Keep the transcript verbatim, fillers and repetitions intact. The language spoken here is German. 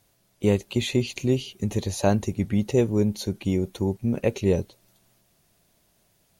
Erdgeschichtlich interessante Gebiete wurden zu Geotopen erklärt.